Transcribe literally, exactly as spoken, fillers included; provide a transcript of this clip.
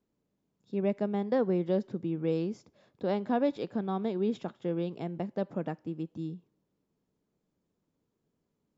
he recommended wages to be raised to encourage economic restructuring and better productivity